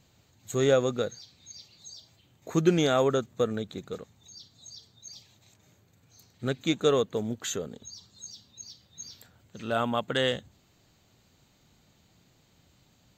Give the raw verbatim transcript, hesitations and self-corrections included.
જોયા વગર ખુદની આવડત પર નક્કી કરો. નક્કી કરો તો મૂકશો નહીં. એટલે આમ આપણે